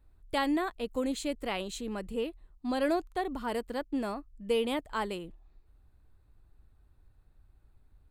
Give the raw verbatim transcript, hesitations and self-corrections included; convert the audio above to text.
त्यांना एकोणीसशे त्र्याऐंशी मध्ये मरणोत्तर भारतरत्न देण्यात आले.